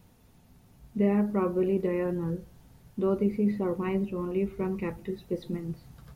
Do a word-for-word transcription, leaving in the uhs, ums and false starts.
They are probably diurnal, though this is surmised only from captive specimens.